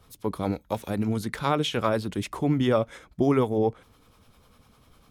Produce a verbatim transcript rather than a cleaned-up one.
Programm auf eine musikalische Reise durch Cumbia, Bolero